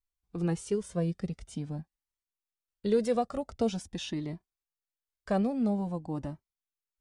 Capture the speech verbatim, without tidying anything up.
вносил свои коррективы. Люди вокруг тоже спешили. Канун Нового года.